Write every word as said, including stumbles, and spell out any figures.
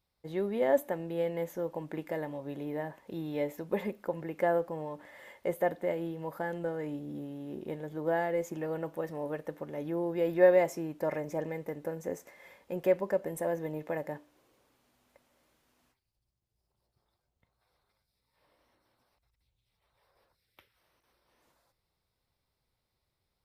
Las lluvias también eso complica la movilidad y es súper complicado como estarte ahí mojando y en los lugares y luego no puedes moverte por la lluvia y llueve así torrencialmente. Entonces, ¿en qué época pensabas venir para acá?